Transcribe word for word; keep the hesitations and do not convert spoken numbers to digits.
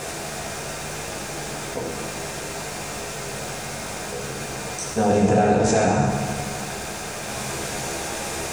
No, literal, o sea,